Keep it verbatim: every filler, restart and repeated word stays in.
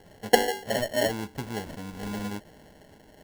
uh, uh, position.